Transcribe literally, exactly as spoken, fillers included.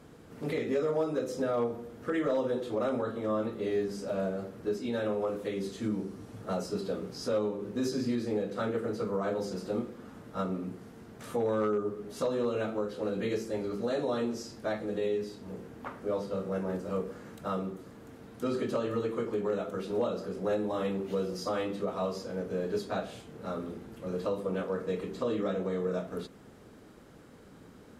Okay, the other one that's now pretty relevant to what I'm working on is uh, this E nine oh one phase two uh, system. So this is using a time difference of arrival system. Um, for cellular networks, one of the biggest things with landlines back in the days, we also have landlines, I hope, um, those could tell you really quickly where that person was, because landline was assigned to a house, and at the dispatch um, or the telephone network, they could tell you right away where that person was.